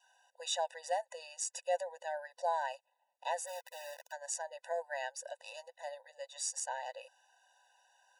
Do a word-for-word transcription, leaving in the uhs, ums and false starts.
We shall present these, together with our reply, as they appear on the Sunday programs of the Independent Religious Society.